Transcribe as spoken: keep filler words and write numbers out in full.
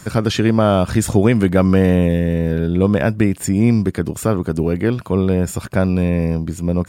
אחד השירים הכי זכורים וגם לא מעט ביציעים בכדורסל וכדורגל, כל שחקן בזמנו